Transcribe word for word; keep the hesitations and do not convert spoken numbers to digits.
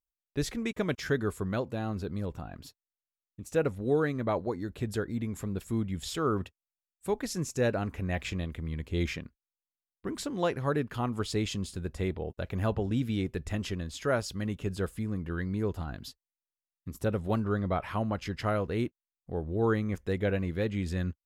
This can become a trigger for meltdowns at mealtimes. Instead of worrying about what your kids are eating from the food you've served, focus instead on connection and communication. Bring some lighthearted conversations to the table that can help alleviate the tension and stress many kids are feeling during mealtimes. Instead of wondering about how much your child ate or worrying if they got any veggies in,